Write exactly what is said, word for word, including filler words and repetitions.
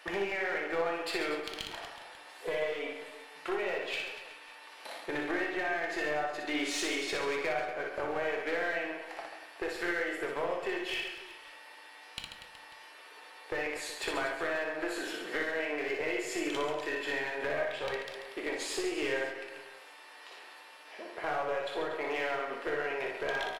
here and going to a bridge, and the bridge irons it out to D C. So we got a, a way of varying. This varies the voltage. Thanks to my friend, this is varying the A C voltage, and actually you can see here how that's working here. I'm varying it back.